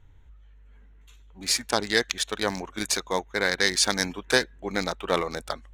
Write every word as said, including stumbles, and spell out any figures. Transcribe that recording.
Bisitariek historian murgiltzeko aukera ere izanen dute gune natural honetan.